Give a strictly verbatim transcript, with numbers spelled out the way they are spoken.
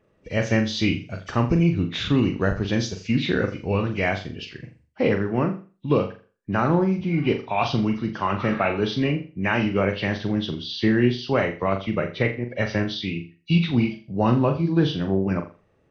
F M C, a company who truly represents the future of the oil and gas industry. Hey everyone, look, not only do you get awesome weekly content by listening, now you got a chance to win some serious swag brought to you by Technip F M C. Each week, one lucky listener will win a